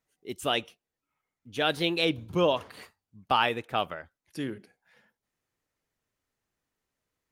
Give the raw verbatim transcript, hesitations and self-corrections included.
It's like judging a book by the cover. Dude.